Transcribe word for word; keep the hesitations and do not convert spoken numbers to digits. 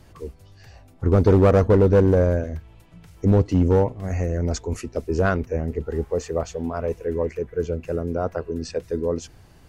Per quanto riguarda quello del emotivo, è una sconfitta pesante, anche perché poi si va a sommare ai tre gol che hai preso anche all'andata, quindi sette gol